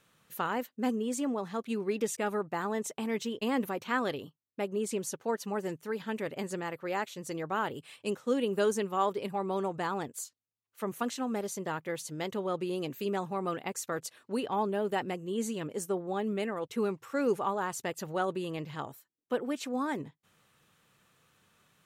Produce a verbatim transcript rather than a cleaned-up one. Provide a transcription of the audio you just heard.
Five, magnesium will help you rediscover balance, energy, and vitality. Magnesium supports more than three hundred enzymatic reactions in your body, including those involved in hormonal balance. From functional medicine doctors to mental well-being and female hormone experts, we all know that magnesium is the one mineral to improve all aspects of well-being and health. But which one?